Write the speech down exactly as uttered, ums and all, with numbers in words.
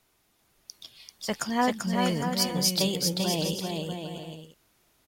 The cloud moves in a stately way.